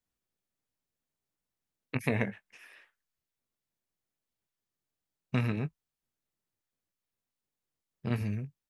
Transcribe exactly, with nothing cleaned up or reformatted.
Ujú, ujú.